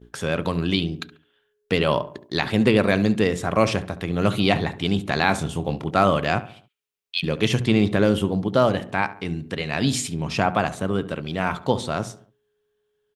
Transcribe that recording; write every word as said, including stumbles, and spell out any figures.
acceder con un link, pero la gente que realmente desarrolla estas tecnologías las tiene instaladas en su computadora, y lo que ellos tienen instalado en su computadora está entrenadísimo ya para hacer determinadas cosas,